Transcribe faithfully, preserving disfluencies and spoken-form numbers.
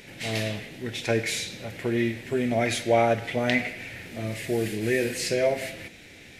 uh, which takes a pretty, pretty nice wide plank uh, for the lid itself.